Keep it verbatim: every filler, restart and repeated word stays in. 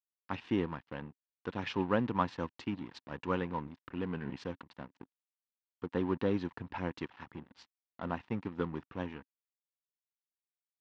I fear, my friend, that I shall render myself tedious by dwelling on these preliminary circumstances, but they were days of comparative happiness, and I think of them with pleasure.